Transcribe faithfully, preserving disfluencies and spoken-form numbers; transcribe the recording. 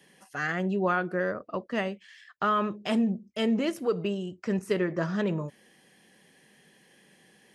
Fine you are, girl. Okay. Um, and and this would be considered the honeymoon.